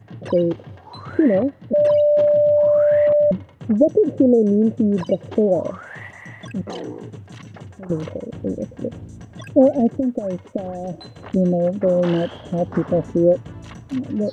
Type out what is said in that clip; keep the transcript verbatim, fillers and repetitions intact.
So, you know, what did Hime mean to you before? Well, I think I saw Hime very much how people see it.